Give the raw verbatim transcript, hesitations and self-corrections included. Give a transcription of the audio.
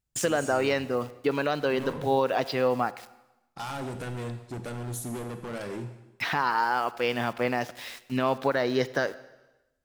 se lo anda viendo. Yo me lo ando viendo por H B O Max. Ah, yo también, yo también lo estoy viendo por ahí. Ah, apenas, apenas. No, por ahí está.